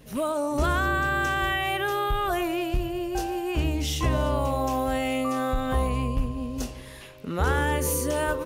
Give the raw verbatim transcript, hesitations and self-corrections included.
Well, idly showing me myself.